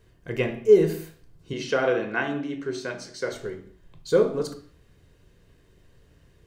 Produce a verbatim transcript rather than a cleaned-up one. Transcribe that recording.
Again, if he shot at a ninety percent success rate. So let's